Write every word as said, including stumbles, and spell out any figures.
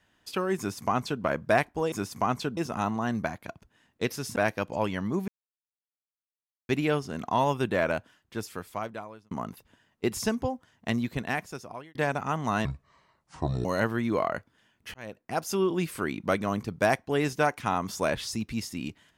Stories is sponsored by Backblaze. is sponsored is online backup. It's a backup all your movie, videos, and all of the data just for five dollars a month. It's simple, and you can access all your data online from wherever you are. Try it absolutely free by going to backblaze.com slash CPC.